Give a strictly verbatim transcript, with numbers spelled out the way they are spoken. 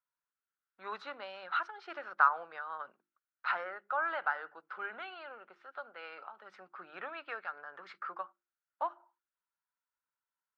요즘에 화장실에서 나오면 발걸레 말고 돌멩이로 이렇게 쓰던데 아 내가 지금 그 이름이 기억이 안 나는데 혹시 그거 어?